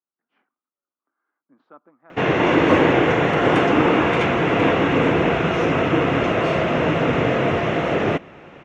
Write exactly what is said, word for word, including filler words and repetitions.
And something happened.